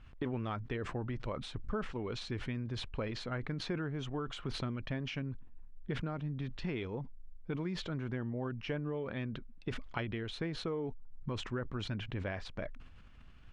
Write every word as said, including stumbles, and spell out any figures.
It will not therefore be thought superfluous if in this place I consider his works with some attention, if not in detail, at least under their more general and, if I dare say so, most representative aspect.